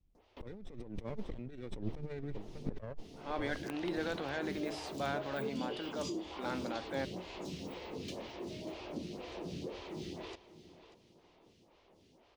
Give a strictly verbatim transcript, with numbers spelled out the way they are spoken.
हाँ भैया, ठंडी जगह तो है, लेकिन इस बार थोड़ा हिमाचल का प्लान बनाते हैं।